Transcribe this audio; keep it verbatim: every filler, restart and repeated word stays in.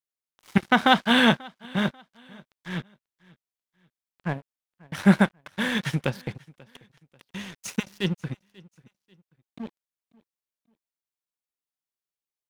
はい。確かに確かに確かに。